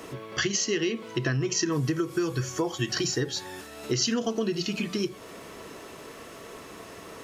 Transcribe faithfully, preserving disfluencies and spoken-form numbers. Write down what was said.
Prise serrée est un excellent développeur de force du triceps et si l'on rencontre des difficultés